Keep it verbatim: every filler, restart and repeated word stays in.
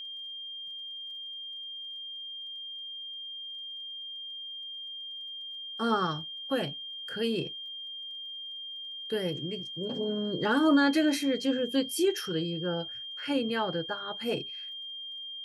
啊，会可以。对你，嗯，然后呢，这个是就是最基础的一个配料的搭配。